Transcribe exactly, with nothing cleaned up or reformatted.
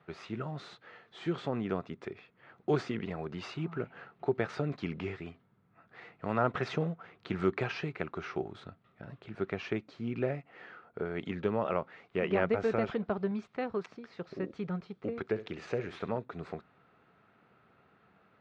le silence sur son identité, aussi bien aux disciples qu'aux personnes qu'il guérit. Et on a l'impression qu'il veut cacher quelque chose, hein, qu'il veut cacher qui il est. Euh, il demande. Alors, il y a, il y a un passage. Peut-être une part de mystère aussi sur cette ou, identité. Ou peut-être qu'il sait justement que nous fonctionnons.